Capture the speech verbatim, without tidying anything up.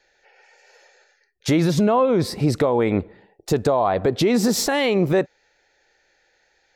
Jesus knows he's going to die, but Jesus is saying that